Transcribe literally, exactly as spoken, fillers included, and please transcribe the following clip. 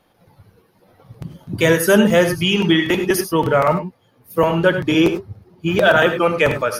Kelson has been building this program from the day he arrived on campus.